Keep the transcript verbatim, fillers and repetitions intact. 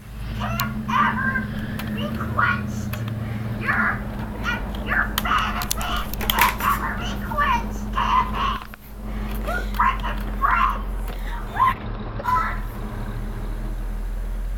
ever be quenched. Your, your fantasies can never be quenched, Candy. You freaking brats. What?